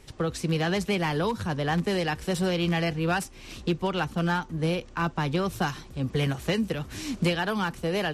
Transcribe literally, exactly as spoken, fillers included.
proximidades de La Lonja, delante del acceso de Linares Rivas y por la zona de Apalloza, en pleno centro. Llegaron a acceder al